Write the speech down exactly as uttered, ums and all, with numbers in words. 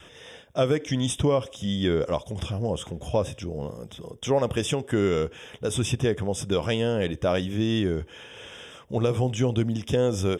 avec une histoire qui, euh, alors contrairement à ce qu'on croit, c'est toujours, hein, toujours l'impression que euh, la société a commencé de rien, elle est arrivée, euh, on l'a vendue en deux mille quinze